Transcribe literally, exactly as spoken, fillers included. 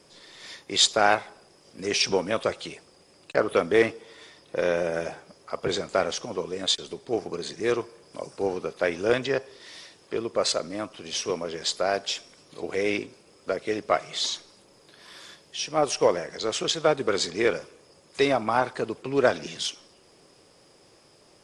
estar neste momento aqui. Quero também é, apresentar as condolências do povo brasileiro ao povo da Tailândia pelo passamento de Sua Majestade, o rei daquele país. Estimados colegas, a sociedade brasileira tem a marca do pluralismo.